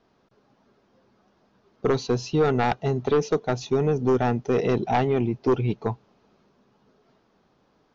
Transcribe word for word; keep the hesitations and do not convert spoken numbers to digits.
Procesiona en tres ocasiones durante el año litúrgico.